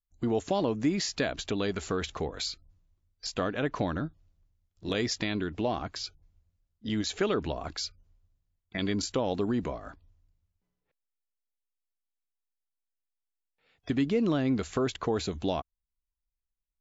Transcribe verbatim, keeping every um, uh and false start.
We will follow these steps to lay the first course. Start at a corner, lay standard blocks, use filler blocks, and install the rebar. To begin laying the first course of blocks,